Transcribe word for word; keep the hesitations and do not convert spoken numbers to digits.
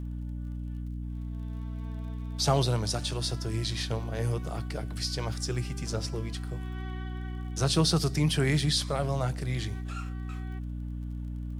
Samozrejme, začalo sa to Ježišom a jeho, ak, ak by ste ma chceli chytiť za slovíčko. Začalo sa to tým, čo Ježiš spravil na kríži.